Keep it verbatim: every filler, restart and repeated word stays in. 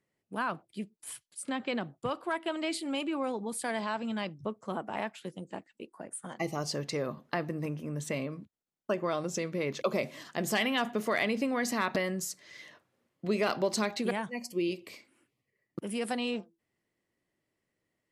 Wow, you snuck in a book recommendation. Maybe we'll we'll start a Having a Night book club. I actually think that could be quite fun. I thought so too. I've been thinking the same. Like we're on the same page. Okay, I'm signing off before anything worse happens. We got. We'll talk to you guys yeah. next week. If you have any